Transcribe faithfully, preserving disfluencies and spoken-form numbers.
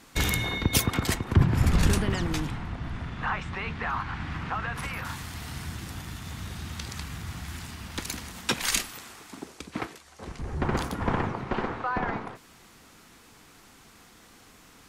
Killed an enemy. Nice takedown. How'd that feel?